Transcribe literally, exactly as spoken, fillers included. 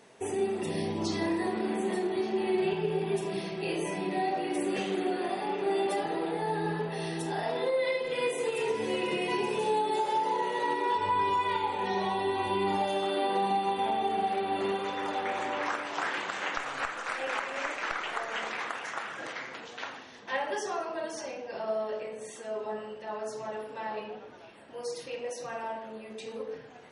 That was one of my most famous one on YouTube.